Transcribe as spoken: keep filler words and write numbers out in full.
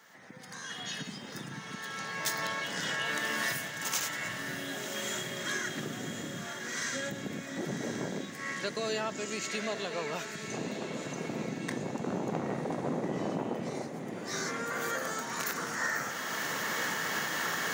देखो यहाँ पे भी स्टीमर लगा हुआ है।